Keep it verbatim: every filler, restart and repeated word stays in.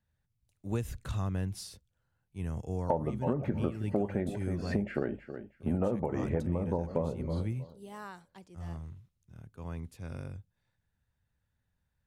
with comments, you know, or on the brink of the fourteenth like, century, you know, nobody had mobile phones. Yeah, I do that. Um, uh, going to